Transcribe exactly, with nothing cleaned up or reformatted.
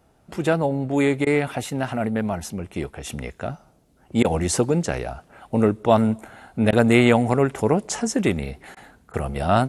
부자 농부에게 하시는 하나님의 말씀을 기억하십니까? 이 어리석은 자야, 오늘 밤 내가 내 영혼을 도로 찾으리니 그러면